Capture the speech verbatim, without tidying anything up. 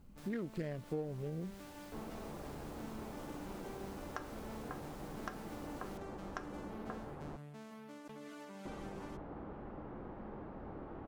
You can't fool me.